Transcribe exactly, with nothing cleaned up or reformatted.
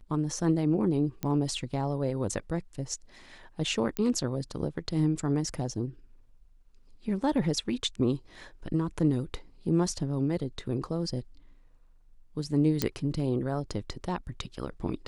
On the Sunday morning, while Mister Galloway was at breakfast, a short answer was delivered to him from his cousin. "Your letter has reached me, but not the note. You must have omitted to enclose it," was the news it contained relative to that particular point.